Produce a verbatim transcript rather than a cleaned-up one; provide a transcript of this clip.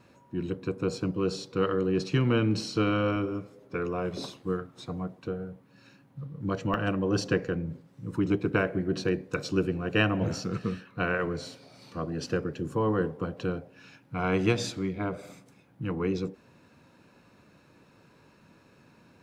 If you looked at the simplest, uh, earliest humans, uh, their lives were somewhat uh, much more animalistic, and if we looked it back, we would say that's living like animals. uh, it was probably a step or two forward, but uh, uh, yes, we have you know ways of